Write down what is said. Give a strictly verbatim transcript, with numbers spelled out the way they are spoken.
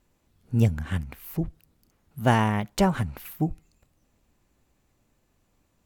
nhận hạnh phúc và trao hạnh phúc.